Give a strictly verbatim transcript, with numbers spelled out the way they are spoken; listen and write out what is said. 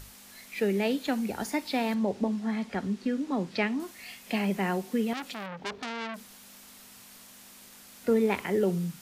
Rồi lấy trong giỏ xách ra một bông hoa cẩm chướng màu trắng, cài vào khuy áo tròn của tôi. Tôi lạ lùng